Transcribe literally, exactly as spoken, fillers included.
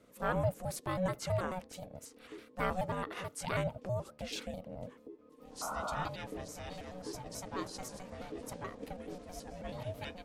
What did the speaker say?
Frauenfußball-Nationalteams. Darüber hat sie ein Buch geschrieben.